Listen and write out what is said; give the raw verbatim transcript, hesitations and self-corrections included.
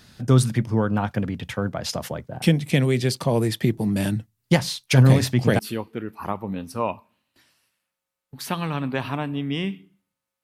Those are the people who are not going to be deterred by stuff like that. Can can we just call these people men? Yes, generally okay, speaking. 지역들을 바라보면서 묵상을 하는데 하나님이